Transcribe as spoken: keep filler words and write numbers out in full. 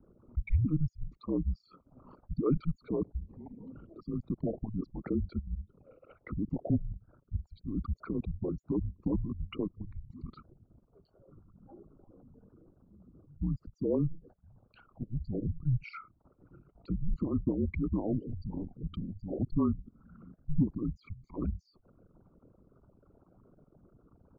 Ende des Tages die Eintrittskarten. Das heißt, da braucht man erstmal keinen Termin. Kann einfach gucken, nimmt sich eine Eintrittskarte und weiß dann, wann an dem Tag man gehen wird. Neueste Zahlen auf unserer Homepage. Terminvereinbarung gerne auch unter, unter unserer Hotline null eins fünf eins